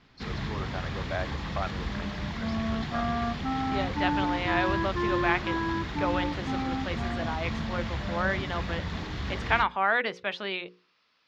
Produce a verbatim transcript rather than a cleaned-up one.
So it's cool to kind of go back and find little things interesting to explore. Yeah, definitely. I would love to go back and go into some of the places that I explored before, you know, but it's kind of hard, especially